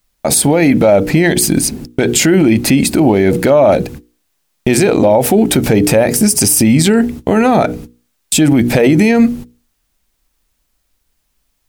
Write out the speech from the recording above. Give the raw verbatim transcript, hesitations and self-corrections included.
not swayed by appearances, but truly teach the way of God. Is it lawful to pay taxes to Caesar or not? Should we pay them?